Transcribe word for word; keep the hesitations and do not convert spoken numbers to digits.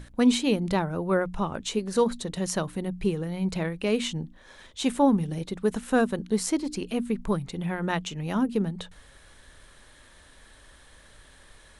When she and Darrow were apart, she exhausted herself in appeal and interrogation. She formulated with a fervent lucidity every point in her imaginary argument.